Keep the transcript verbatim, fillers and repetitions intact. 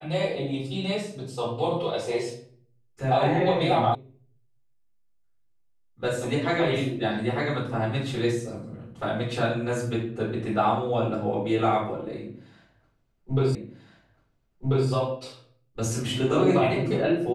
معناه ان في ناس بتسبورته اساسا، او هو بيلعب تمام. عليه. بس دي حاجة مش متخيل. يعني دي حاجة ما اتفهمتش لسه، ما اتفهمتش هل الناس بت بتدعمه ولا هو بيلعب ولا ايه. بز... بالظبط. بس مش لدرجة وبعدين في مئة ألف